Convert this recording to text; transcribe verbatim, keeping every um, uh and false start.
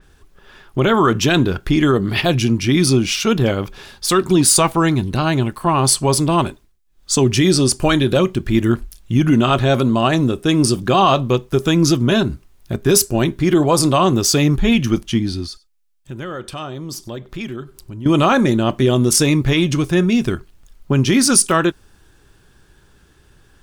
Whatever agenda Peter imagined Jesus should have, certainly suffering and dying on a cross wasn't on it. So Jesus pointed out to Peter, "You do not have in mind the things of God, but the things of men." At this point, Peter wasn't on the same page with Jesus. And there are times, like Peter, when you and I may not be on the same page with him either. When Jesus started